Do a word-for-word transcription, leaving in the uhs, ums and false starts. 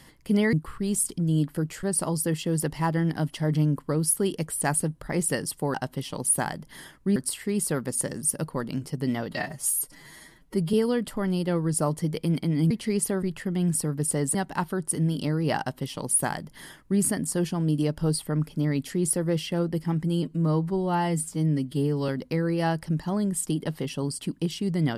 Canary's increased need for trust also shows a pattern of charging grossly excessive prices for, officials said, tree services, according to the notice. The Gaylord tornado resulted in an tree trimming services up efforts in the area, officials said. Recent social media posts from Canary Tree Service show the company mobilized in the Gaylord area, compelling state officials to issue the notice.